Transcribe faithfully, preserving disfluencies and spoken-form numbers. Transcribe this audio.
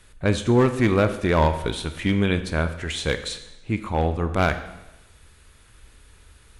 As Dorothy left the office a few minutes after six, he called her back.